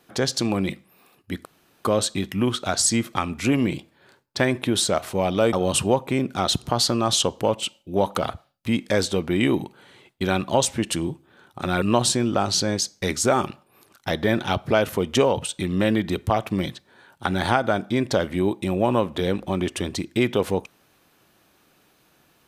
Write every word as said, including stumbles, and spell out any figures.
testimony because it looks as if I'm dreaming. Thank you, sir, for allowing. I was working as personal support worker, P S W, in an hospital and a nursing license exam. I then applied for jobs in many departments, and I had an interview in one of them on the twenty-eighth of October.